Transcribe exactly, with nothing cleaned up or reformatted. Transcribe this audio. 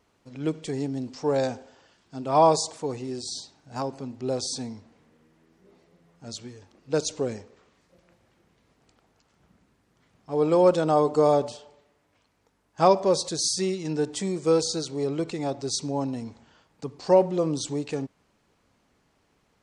look to him in prayer and ask for his help and blessing as we let's pray. Our Lord and our God, help us to see in the two verses we are looking at this morning the problems we can